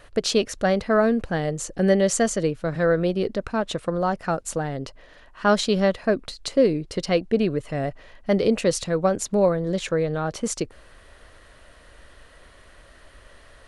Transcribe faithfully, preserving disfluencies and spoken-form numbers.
but she explained her own plans and the necessity for her immediate departure from Leichhardt's Land, how she had hoped, too, to take Biddy with her and interest her once more in literary and artistic